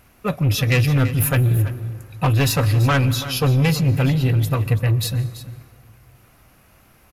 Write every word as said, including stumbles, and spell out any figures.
l'aconsegueix una epifania. Els éssers humans són més intel·ligents del que pensen.